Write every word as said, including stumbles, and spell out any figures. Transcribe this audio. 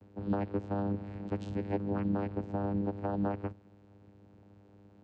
Microphone, switch to headline microphone with a microphone.